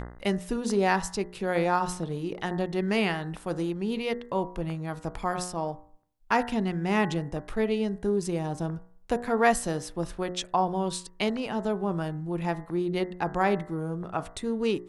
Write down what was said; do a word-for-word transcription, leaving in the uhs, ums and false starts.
enthusiastic curiosity, and a demand for the immediate opening of the parcel. I can imagine the pretty enthusiasm, the caresses with which almost any other woman would have greeted a bridegroom of two weeks